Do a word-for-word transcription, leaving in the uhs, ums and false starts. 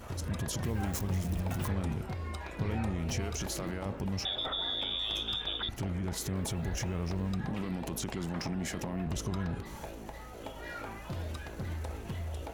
Motocyklowy wchodzi w budynku komendy. Kolejne ujęcie przedstawia podnoszenie, w których widać stojące w boksie garażowym nowe motocykle z włączonymi światłami błyskowymi.